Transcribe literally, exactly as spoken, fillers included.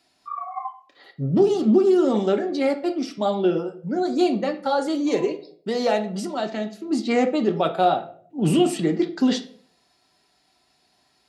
Bu, bu yığınların C H P düşmanlığını yeniden tazeleyerek ve yani bizim alternatifimiz C H P'dir vaka uzun süredir Kılıç